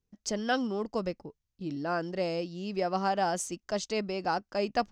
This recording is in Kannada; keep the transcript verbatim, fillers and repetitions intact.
ಚೆನ್ನಾಗ್ ನೋಡ್ಕೋಬೇಕು, ಇಲ್ಲ ಅಂದ್ರೆ ಈ ವ್ಯವಹಾರ ಸಿಕ್ಕಷ್ಟೇ ಬೇಗ ಕೈ ತಪ್